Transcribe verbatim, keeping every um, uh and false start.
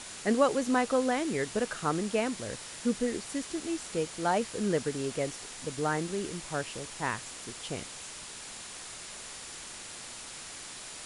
And what was Michael Lanyard but a common gambler who persistently staked life and liberty against the blindly impartial tasks of chance?